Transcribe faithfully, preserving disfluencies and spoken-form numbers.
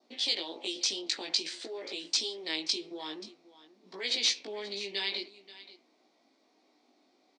Kittle, eighteen twenty-four to eighteen ninety-one, British-born United